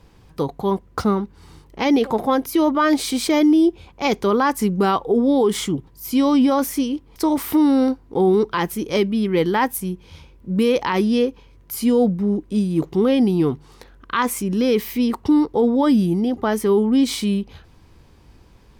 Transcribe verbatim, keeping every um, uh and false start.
kankan. Ẹni kankan tí ó bá ń ṣiṣẹ́ ní ẹ̀tọ́ láti gba owó oṣù tí ó yọ sí tó fún òun àti ẹbí rẹ̀ láti gbé ayé tí ó bu iyì kún ènìyàn. A sì lè fi kún owó yìí nípasẹ̀ oríṣi